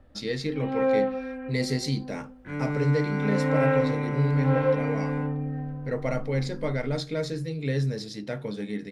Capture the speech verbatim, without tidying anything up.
así decirlo, porque necesita aprender inglés para conseguir un mejor trabajo, pero para poderse pagar las clases de inglés necesita conseguir